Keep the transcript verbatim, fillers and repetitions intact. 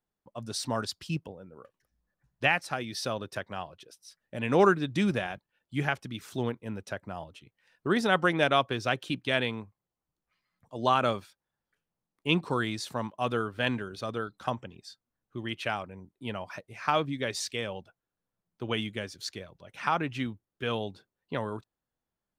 of the smartest people in the room. That's how you sell to technologists. And in order to do that, you have to be fluent in the technology. The reason I bring that up is I keep getting a lot of inquiries from other vendors, other companies who reach out and, you know, how have you guys scaled the way you guys have scaled? Like, how did you build, you know, we're